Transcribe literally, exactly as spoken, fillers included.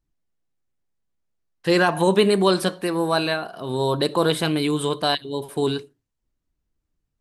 फिर आप वो भी नहीं बोल सकते, वो वाला वो डेकोरेशन में यूज होता है वो फूल।